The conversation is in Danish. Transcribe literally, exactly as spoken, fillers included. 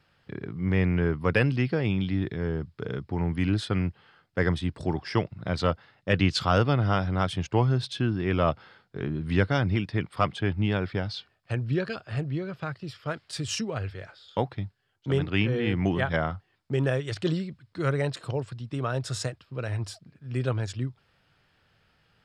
Men øh, hvordan ligger egentlig øh, Bournonville sådan, hvad kan man sige, produktion? Altså, er det i trediverne, han har, han har sin storhedstid, eller øh, virker han helt, helt frem til nioghalvfjerds? Han virker, han virker faktisk frem til syvoghalvfjerds. Okay, som men, en rimelig øh, moden ja. herre. Men øh, jeg skal lige gøre det ganske kort, fordi det er meget interessant, hvordan han, lidt om hans liv.